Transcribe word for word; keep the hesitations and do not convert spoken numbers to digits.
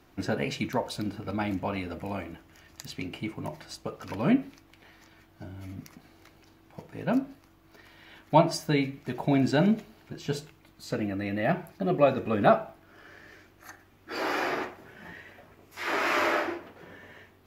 And so it actually drops into the main body of the balloon. Just being careful not to split the balloon. Um, pop that in. Once the, the coin's in, it's just sitting in there now, I'm going to blow the balloon up.